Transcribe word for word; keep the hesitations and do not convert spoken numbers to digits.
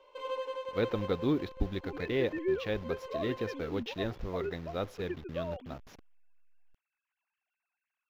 В этом году Республика Корея отмечает двадцатилетие своего членства в Организации Объединенных Наций.